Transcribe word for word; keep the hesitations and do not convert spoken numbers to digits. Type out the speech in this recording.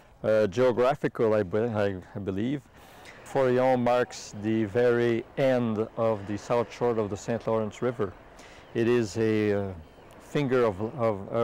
uh, geographical, I, I, I believe. Forillon marks the very end of the south shore of the Saint Lawrence River. It is a uh, finger of, of